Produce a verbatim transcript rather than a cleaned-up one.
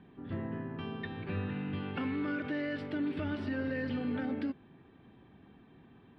Amarte es tan fácil, es lo natural.